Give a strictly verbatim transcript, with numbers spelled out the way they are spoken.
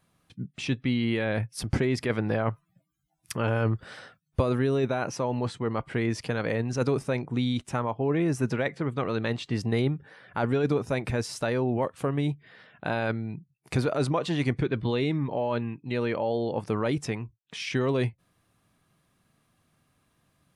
should be uh, some praise given there. Um, but really, that's almost where my praise kind of ends. I don't think Lee Tamahori is the director. We've not really mentioned his name. I really don't think his style worked for me. Um, because as much as you can put the blame on nearly all of the writing, surely